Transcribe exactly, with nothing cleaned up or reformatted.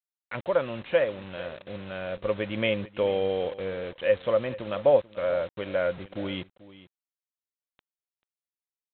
ancora non c'è un, un provvedimento, eh, è solamente una bozza quella di cui